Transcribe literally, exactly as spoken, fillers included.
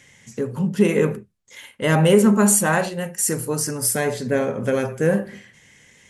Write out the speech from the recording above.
Eu comprei, eu- é a mesma passagem, né, que se eu fosse no site da, da Latam,